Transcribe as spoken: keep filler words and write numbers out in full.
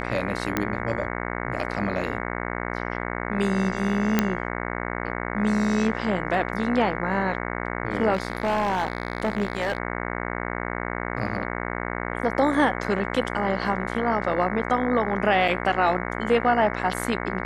แผนในชีวิตไหมว่าแบบอยากทำอะไรมี มีแผนแบบยิ่งใหญ่มาก เอคือเราอคิดว่าตอนนี้อ่าฮะเราต้องหาธุรกิจอะไรทำที่เราแบบว่าไม่ต้องลงแรงแต่เราเรียกว่าอะไร passive